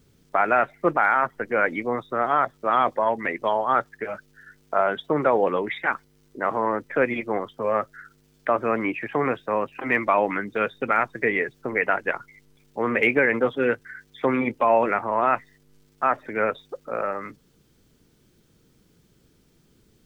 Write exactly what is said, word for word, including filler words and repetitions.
把那四百二十个，一共是二十二包，每包二十个，呃，送到我楼下，然后特地跟我说，到时候你去送的时候，顺便把我们这四百二十个也送给大家。我们每一个人都是送一包，然后二二十个，呃。